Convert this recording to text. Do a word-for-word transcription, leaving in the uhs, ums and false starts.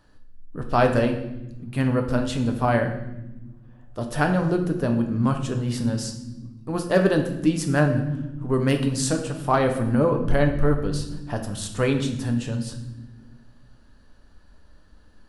replied they, again replenishing the fire. D'Artagnan looked at them with much uneasiness. It was evident that these men, who were making such a fire for no apparent purpose, had some strange intentions.